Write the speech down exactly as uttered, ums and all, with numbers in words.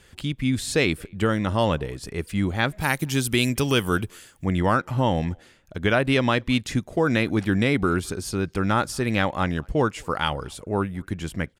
keep you safe during the holidays. If you have packages being delivered when you aren't home, a good idea might be to coordinate with your neighbors so that they're not sitting out on your porch for hours, or you could just make